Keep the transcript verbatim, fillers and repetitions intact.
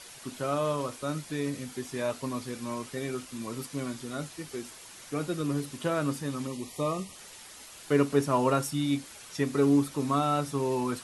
escuchaba bastante, empecé a conocer nuevos géneros como esos que me mencionaste, pues yo antes no los escuchaba, no sé, no me gustaban, pero pues ahora sí siempre busco más o